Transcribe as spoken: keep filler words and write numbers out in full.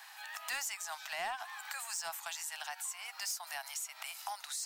Deux exemplaires que vous offre Gisèle Ratzé de son dernier C D En douceur.